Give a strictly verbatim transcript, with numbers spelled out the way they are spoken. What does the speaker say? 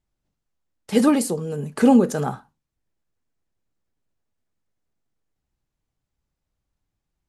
되돌릴 수 없는 그런 거 있잖아.